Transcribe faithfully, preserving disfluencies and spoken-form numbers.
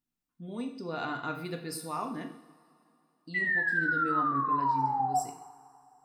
muito a, a vida pessoal, né? E um pouquinho do meu amor pela Disney com você.